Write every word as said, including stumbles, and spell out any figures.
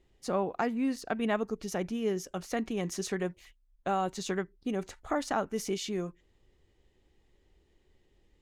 So I use, I mean, Abelgupta's ideas of sentience to sort of, uh, to sort of, you know, to parse out this issue